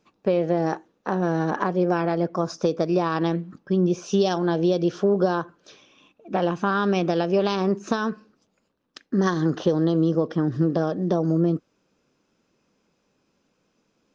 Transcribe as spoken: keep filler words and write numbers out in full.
Per, uhm, arrivare alle coste italiane, quindi sia una via di fuga dalla fame e dalla violenza, ma anche un nemico che un da da un momen